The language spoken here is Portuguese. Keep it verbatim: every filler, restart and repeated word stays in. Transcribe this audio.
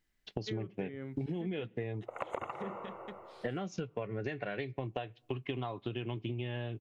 Se fosse muito velho. No meu tempo. A nossa forma de entrar em contacto, porque eu na altura eu não tinha